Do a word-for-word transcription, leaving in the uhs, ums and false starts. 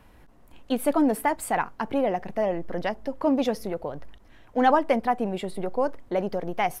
Il secondo step sarà aprire la cartella del progetto con Visual Studio Code. Una volta entrati in Visual Studio Code, l'editor di testo